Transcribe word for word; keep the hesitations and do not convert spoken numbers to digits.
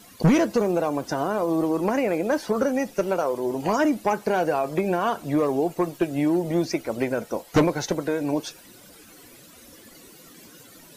வீரத்துறந்தரா மச்சான் ஒரு ஒரு மாதிரி எனக்கு என்ன சொல்றேன்னே தெரியலடா. ஒரு ஒரு மாதிரி பாட்டுறாது அப்படின்னா you are open to new music அப்படின்னு அர்த்தம். ரொம்ப கஷ்டப்பட்டு நோட்ஸ்